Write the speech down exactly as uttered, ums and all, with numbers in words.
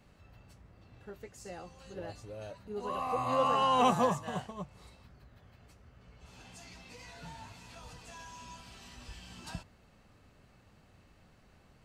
Perfect sail. Look at What's that. that. You look like a. You look like a